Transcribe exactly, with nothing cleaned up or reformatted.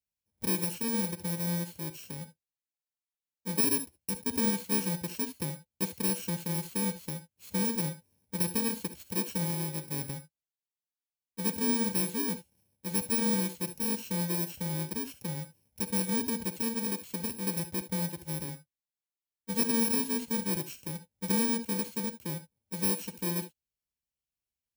Произошел необыкновенный случай. Город, окутанный свежим пушистым, искрящимся на солнце, снегом, готовился к встрече Нового года. Витрины магазинов, заполненные сверкающими елочными игрушками, как магнитом притягивали к себе любопытные детвору. Деды Морозы и Снегурочки, гномики и веселики, зайчики и